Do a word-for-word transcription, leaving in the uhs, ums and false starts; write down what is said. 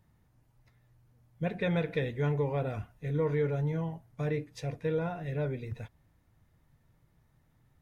Merke-merke joango gara Elorrioraino barik txartela erabilita.